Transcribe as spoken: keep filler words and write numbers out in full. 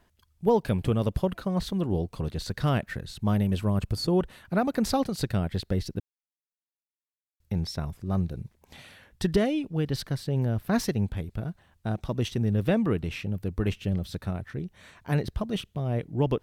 Welcome to another podcast from the Royal College of Psychiatrists. My name is Raj Pathord and I'm a consultant psychiatrist based at the in South London. Today we're discussing a fascinating paper uh, published in the November edition of the British Journal of Psychiatry, and it's published by Robert